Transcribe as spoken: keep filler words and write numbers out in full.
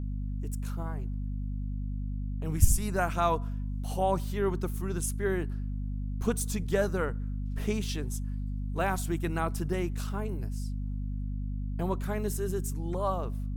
It's kind. And we see that how Paul here with the fruit of the Spirit puts together patience last week and now today kindness. And what kindness is, it's love.